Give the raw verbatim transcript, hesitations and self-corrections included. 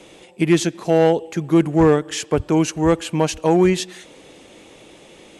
It is a call to good works, but those works must always